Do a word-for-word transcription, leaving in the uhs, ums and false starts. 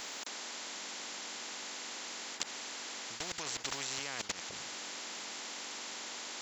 Буба с друзьями.